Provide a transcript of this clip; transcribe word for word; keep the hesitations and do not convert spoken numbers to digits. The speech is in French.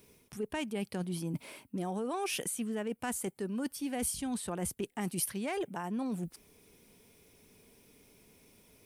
Vous pouvez pas être directeur d'usine. Mais en revanche, si vous n'avez pas cette motivation sur l'aspect industriel, bah non, vous